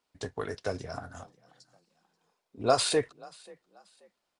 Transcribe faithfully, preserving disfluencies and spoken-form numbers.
quella italiana. La seconda